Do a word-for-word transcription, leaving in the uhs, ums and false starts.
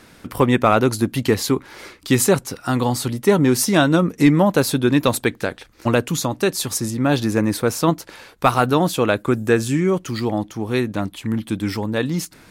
Le premier paradoxe de Picasso, qui est certes un grand solitaire, mais aussi un homme aimant à se donner en spectacle. On l'a tous en tête sur ces images des années soixante, paradant sur la Côte d'Azur, toujours entouré d'un tumulte de journalistes.